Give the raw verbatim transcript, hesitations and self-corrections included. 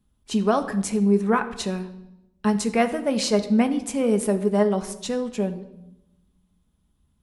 She welcomed him with rapture, and together they shed many tears over their lost children.